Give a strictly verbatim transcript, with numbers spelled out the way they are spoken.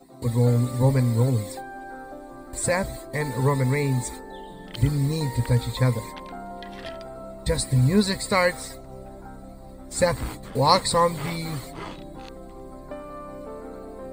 with Roman Reigns. Seth and Roman Reigns didn't need to touch each other. Just the music starts. Seth walks on the